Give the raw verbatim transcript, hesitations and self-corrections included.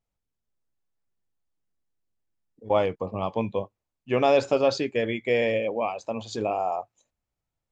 Guay, pues me la apunto. Yo una de estas así que vi que, guau, esta no sé si la,